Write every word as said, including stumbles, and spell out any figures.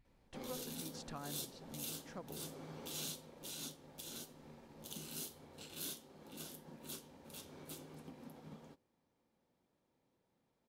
To cross it needs time and needs trouble.